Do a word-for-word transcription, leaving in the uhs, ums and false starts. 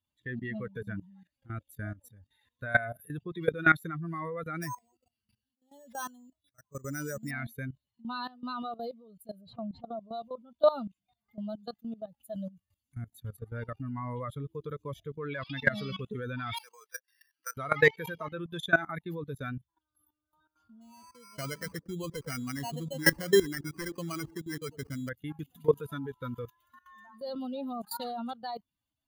সে বিয়ে করতে চান। আচ্ছা আচ্ছা, তা এই যে প্রতিবেদনে আসছেন আপনার মা বাবা জানে? জানে। করবে না যে আপনি আসছেন? মা মা বাবাই বলছে যে সংসার অভাব অনটন, তোমার তো তুমি বাচ্চা নেই। আচ্ছা আচ্ছা, যাই হোক আপনার মা বাবা আসলে কতটা কষ্ট করলে আপনাকে আসলে প্রতিবেদনে আসতে বলতে, যারা দেখতেছে তাদের উদ্দেশ্যে আর কি বলতে চান? তাদের কাছে কি বলতে চান, মানে শুধু বিয়ে শাদী নাকি এরকম মানুষকে বিয়ে করতে চান বা কি বলতে চান বৃত্তান্ত? যেমনই হোক সে আমার দায়িত্ব